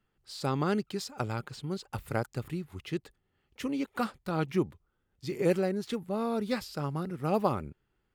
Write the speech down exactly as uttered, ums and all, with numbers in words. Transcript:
سامان کس علاقس منٛز افراتفری وچھِتھ چھنہٕ یہ کانٛہہ تعجب ز اییر لاینز چھ واریاہ سامان راوان۔